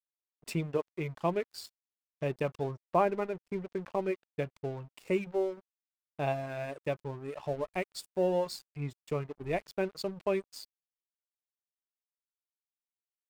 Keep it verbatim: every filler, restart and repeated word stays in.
teamed up in comics. Uh, Deadpool and Spider-Man have teamed up in comics. Deadpool and Cable. Uh, Deadpool and the whole X-Force. He's joined up with the X-Men at some points.